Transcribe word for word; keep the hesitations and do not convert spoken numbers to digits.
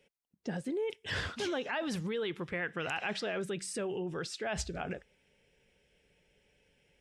doesn't it? And like, I was really prepared for that. Actually, I was like so overstressed about it.